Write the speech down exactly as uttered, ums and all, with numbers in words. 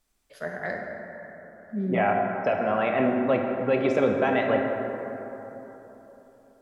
for her. Yeah, definitely. And like like you said with Bennett, like